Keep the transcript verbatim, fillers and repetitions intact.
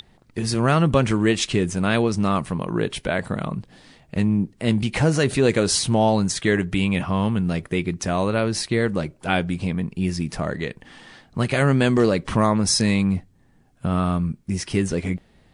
it was around a bunch of rich kids, and I was not from a rich background. And and because I feel like I was small and scared of being at home, and like they could tell that I was scared, like I became an easy target. Like I remember like promising um these kids like a